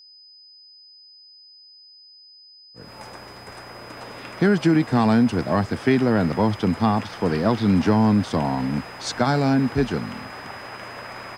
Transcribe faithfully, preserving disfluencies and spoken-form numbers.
Here's Judy Collins with Arthur Fiedler and the Boston Pops for the Elton John song, Skyline Pigeon.